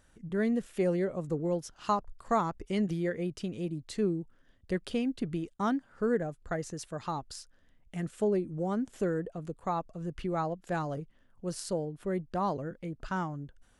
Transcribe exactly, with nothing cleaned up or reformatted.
During the failure of the world's hop crop in the year eighteen eighty-two, there came to be unheard of prices for hops, and fully one-third of the crop of the Puyallup Valley was sold for a dollar a pound.